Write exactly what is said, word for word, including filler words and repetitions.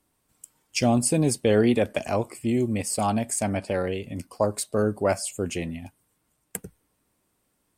Johnson is buried at the Elk View Masonic Cemetery in Clarksburg, West Virginia.